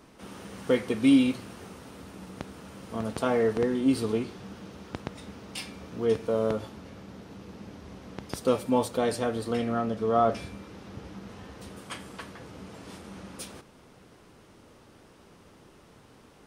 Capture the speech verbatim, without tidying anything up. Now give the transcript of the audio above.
break the bead on a tire very easily with uh, stuff most guys have just laying around the garage.